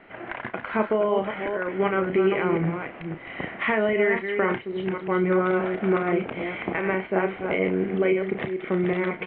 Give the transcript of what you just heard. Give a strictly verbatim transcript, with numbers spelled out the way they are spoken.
a couple, or one of the um, highlighters from Precision Formula, my M S F and Lace from MAC,